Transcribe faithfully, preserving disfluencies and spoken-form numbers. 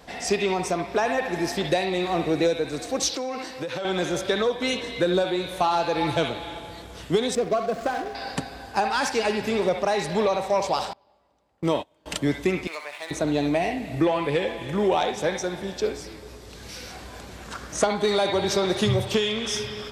Sitting on some planet with his feet dangling onto the earth as his footstool, the heaven as his canopy, the loving Father in heaven. When you say God the Son, I'm asking, are you thinking of a prize bull or a Volkswagen? No. You're thinking of a handsome young man, blonde hair, blue eyes, handsome features. Something like what you saw in the King of Kings.